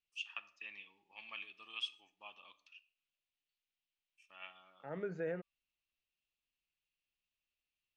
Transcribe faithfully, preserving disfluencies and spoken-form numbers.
مش حد تاني، وهم اللي يقدروا يثقوا في بعض اكتر. ف عامل زي هنا